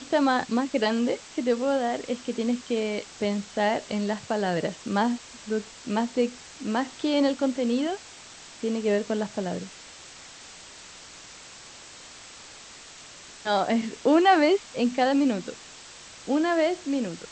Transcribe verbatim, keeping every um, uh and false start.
pista más, más grande que te puedo dar es que tienes que pensar en las palabras, más, do- más, de, más que en el contenido, tiene que ver con las palabras. No, es una vez en cada minuto. Una vez minuto.